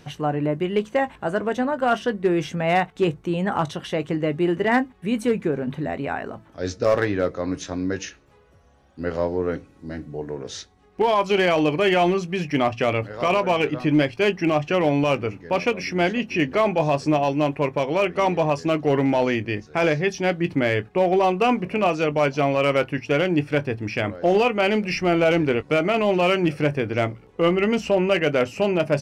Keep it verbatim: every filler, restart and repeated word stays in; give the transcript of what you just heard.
ilə birlikdə Azərbaycana qarşı döyüşməyə getdiyini açıq şəkildə bildirən video görüntülər yayılıb. Այս դառը իրականության մեջ մեղավոր ենք մենք բոլորս. Bu acı reallıqda yalnız biz günahkarıq. Qarabağı itirməkdə günahkar onlardır. Başa düşməliyik ki, qan bahasına alınan torpaqlar qan bahasına qorunmalı idi. Hələ heç nə bitməyib. Doğulandan bütün Azərbaycanlılara və türklərə nifrət etmişəm. Onlar mənim düşmənlərimdir və mən onlara nifrət edirəm. Ömrümün sonuna qədər son nəfəs